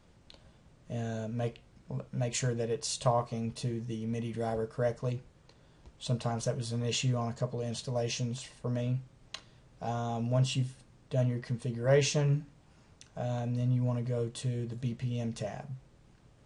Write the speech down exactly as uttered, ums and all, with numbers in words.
Uh, make make sure that it's talking to the MIDI driver correctly. Sometimes that was an issue on a couple of installations for me. Um, once you've done your configuration, um, then you want to go to the B P M tab.